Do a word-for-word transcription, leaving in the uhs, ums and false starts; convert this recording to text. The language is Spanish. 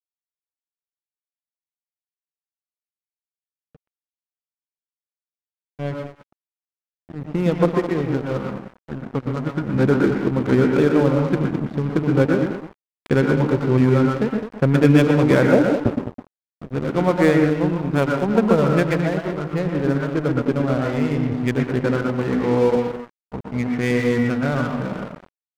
Sí, aparte que o sea, el personaje secundario de- como que hay otro, hay otro bueno, un secundario que era como que su ayudante, también tenía como que alas, era como que un, o sea, un desconocido que nadie conocía y literalmente lo metieron ahí y ni siquiera explicaron cómo llegó, quién es él, no, nada,